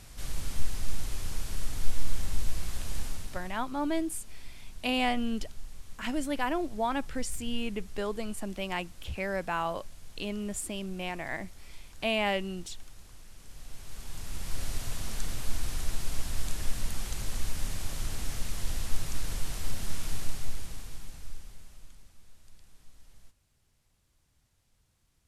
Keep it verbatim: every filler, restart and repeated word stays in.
burnout moments. And I was like, I don't want to proceed building something I care about in the same manner. And